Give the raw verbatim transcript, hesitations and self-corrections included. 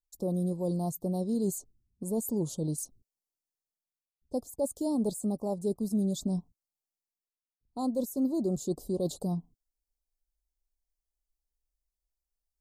что они невольно остановились, заслушались. Как в сказке Андерсена, Клавдия Кузьминишна. Андерсен выдумщик, Фирочка.